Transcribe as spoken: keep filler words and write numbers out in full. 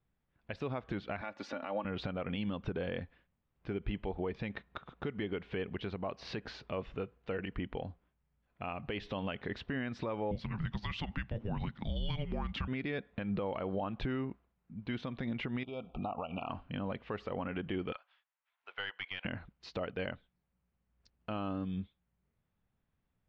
I still have to, I have to send, I wanted to send out an email today to the people who I think c- could be a good fit, which is about six of the thirty people, uh, based on like experience levels and everything. Because there's some people who are like a little more intermediate, and though I want to do something intermediate, but not right now. You know, like first I wanted to do the the very beginner, start there. Um,